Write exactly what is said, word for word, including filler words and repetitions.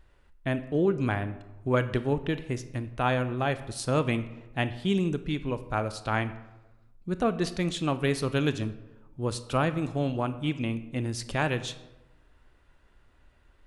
An old man who had devoted his entire life to serving and healing the people of Palestine, without distinction of race or religion, was driving home one evening in his carriage.